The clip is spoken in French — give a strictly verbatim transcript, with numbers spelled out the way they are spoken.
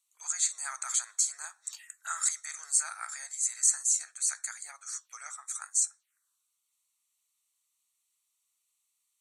Originaire d'Argentine, Henry Belunza a réalisé l'essentiel de sa carrière de footballeur en France.